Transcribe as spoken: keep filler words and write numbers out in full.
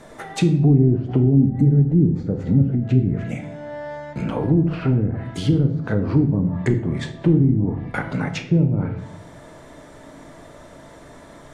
Тем более, что он и родился в нашей деревне. Но лучше я расскажу вам эту историю от начала